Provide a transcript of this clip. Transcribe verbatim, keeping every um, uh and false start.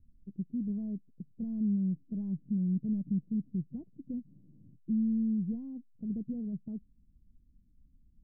какие бывают странные, страшные, непонятные случаи в практике. И я, когда первый раз стал